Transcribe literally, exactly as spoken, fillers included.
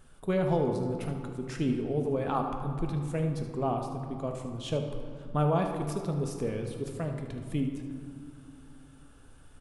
Queer holes in the trunk of the tree all the way up and put in frames of glass that we got from the ship. My wife could sit on the stairs with Frank at her feet.